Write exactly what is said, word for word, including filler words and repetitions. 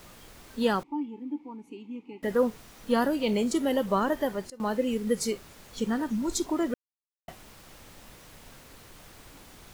என் அப்பா இறந்து போன செய்தியை கேட்டதும் யாரோ என் நெஞ்சு மேல பாரத்தை வச்ச மாதிரி இருந்துச்சு. என்னால மூச்சு கூட